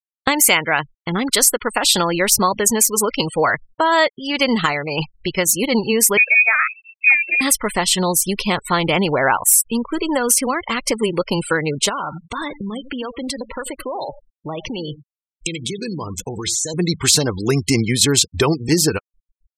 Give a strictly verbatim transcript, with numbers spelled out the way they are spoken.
I'm Sandra, and I'm just the professional your small business was looking for. But you didn't hire me because you didn't use LinkedIn. As professionals you can't find anywhere else, including those who aren't actively looking for a new job, but might be open to the perfect role, like me. In a given month, over seventy percent of LinkedIn users don't visit